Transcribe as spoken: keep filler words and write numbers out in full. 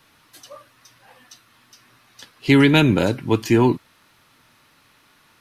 He remembered what the old